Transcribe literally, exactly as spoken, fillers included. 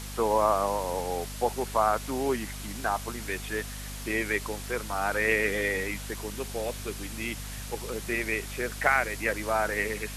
uh, poco fa tu, il, il Napoli invece deve confermare il secondo posto e quindi deve cercare di arrivare